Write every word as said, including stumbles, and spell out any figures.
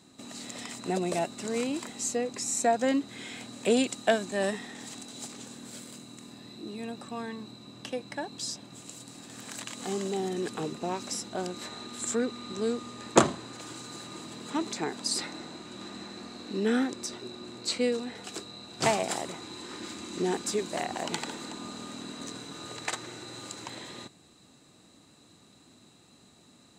And then we got three, six, seven, eight of the unicorn K-Cups. And then a box of Fruit Loop Pop-Tarts. Not too bad. Not too bad.